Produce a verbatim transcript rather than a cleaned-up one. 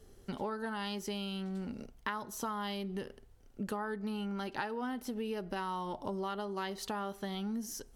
organizing, outside gardening. Like, I want it to be about a lot of lifestyle things